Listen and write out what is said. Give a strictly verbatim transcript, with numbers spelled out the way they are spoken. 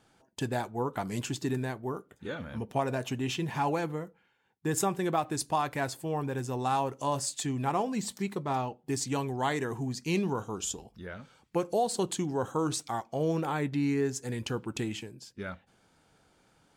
to that work. I'm interested in that work. Yeah, man. I'm a part of that tradition. However, there's something about this podcast forum that has allowed us to not only speak about this young writer who's in rehearsal, yeah, but also to rehearse our own ideas and interpretations. Yeah.